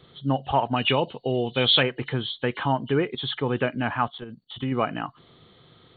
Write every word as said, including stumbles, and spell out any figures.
not part of my job, or they'll say it because they can't do it. It's a skill they don't know how to, to do right now.